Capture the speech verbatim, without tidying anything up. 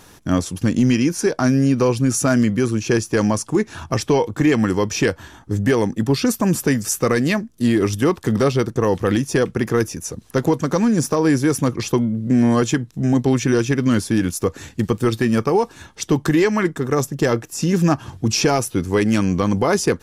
собственно, имерицы, они должны сами, без участия Москвы, а что Кремль вообще в белом и пушистом стоит в стороне и ждет, когда же это кровопролитие прекратится. Так вот, накануне стало известно, что мы получили очередное свидетельство и подтверждение того, что Кремль как раз-таки активно участвует в войне на Донбассе,